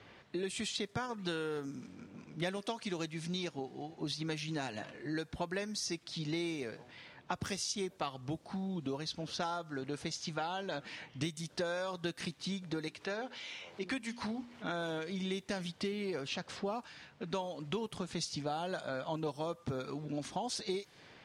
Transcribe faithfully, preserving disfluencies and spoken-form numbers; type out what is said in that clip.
Le juge Shepard, euh, il y a longtemps qu'il aurait dû venir aux, aux Imaginales. Le problème, c'est qu'il est euh, apprécié par beaucoup de responsables de festivals, d'éditeurs, de critiques, de lecteurs, et que du coup, euh, il est invité chaque fois dans d'autres festivals euh, en Europe euh, ou en France, et